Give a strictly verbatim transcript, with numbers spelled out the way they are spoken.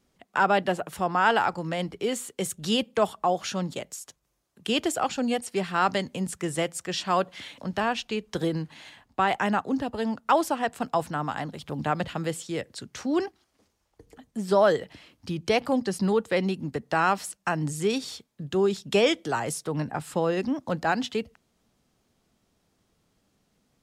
Aber das formale Argument ist, es geht doch auch schon jetzt. Geht es auch schon jetzt? Wir haben ins Gesetz geschaut und da steht drin, bei einer Unterbringung außerhalb von Aufnahmeeinrichtungen, damit haben wir es hier zu tun, soll die Deckung des notwendigen Bedarfs an sich durch Geldleistungen erfolgen und dann steht